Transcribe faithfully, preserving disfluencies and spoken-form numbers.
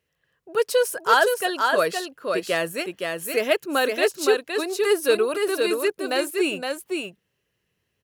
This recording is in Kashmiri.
بہٕ چھُس ازکل خۄش تکیازِ صحت مرکز چھُ کُنہِ تہِ ضرورتہٕ وِزِ نزدیٖک۔